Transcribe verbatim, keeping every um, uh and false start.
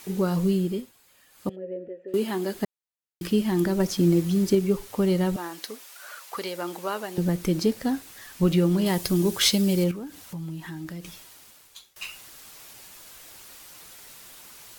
rwahwire omwebembezi w'ihanga kihanga bakine byinje byo kukorera abantu kureba ngo baba nibategeka buri omwe yatunga kushemererwa omwihanga rye